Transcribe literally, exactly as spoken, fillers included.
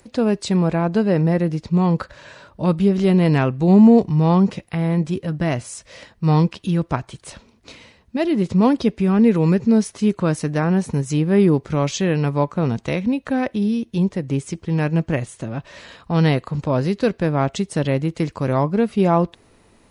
Putovat ćemo radove Meredith Monk objavljene na albumu Monk and the Abyss, Monk i opatica. Meredith Monk je pionir umetnosti koja se danas nazivaju proširena vokalna tehnika i interdisciplinarna predstava. Ona je kompozitor, pevačica, reditelj, koreograf i autor